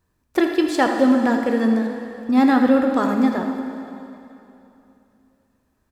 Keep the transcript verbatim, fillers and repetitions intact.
അത്രയ്ക്കും ശബ്ദമുണ്ടാക്കരുതെന്ന് ഞാൻ അവരോട് പറഞ്ഞതാ.